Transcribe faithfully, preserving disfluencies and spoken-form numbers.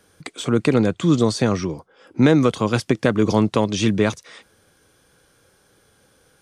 sur lequel on a tous dansé un jour. Même votre respectable grande-tante Gilberte,